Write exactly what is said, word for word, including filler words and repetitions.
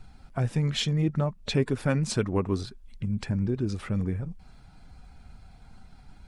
I think she need not take offense at what was intended as a friendly help.